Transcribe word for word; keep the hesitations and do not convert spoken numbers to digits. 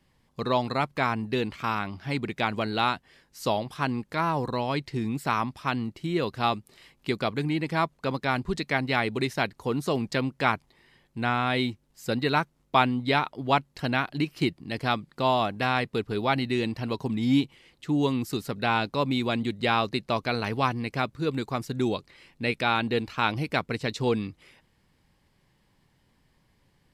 รองรับการเดินทางให้บริการวันละ สองพันเก้าร้อย ถึง สามพัน เที่ยวครับเกี่ยวกับเรื่องนี้นะครับกรรมการผู้จัดการใหญ่บริษัทขนส่งจำกัดนายสัญลักษณ์ปัญญวัฒนลิขิตนะครับก็ได้เปิดเผยว่าในเดือนธันวาคมนี้ช่วงสุดสัปดาห์ก็มีวันหยุดยาวติดต่อกันหลายวันนะครับเพื่ออำนวยความสะดวกในการเดินทางให้กับประชาชน